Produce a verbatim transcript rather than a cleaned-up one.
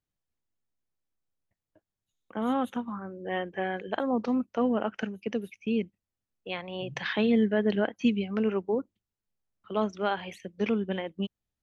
اه طبعا، ده, ده لا، الموضوع متطور اكتر من كده بكتير. يعني تخيل بقى دلوقتي بيعملوا روبوت، خلاص بقى هيستبدلوا البني ادمين.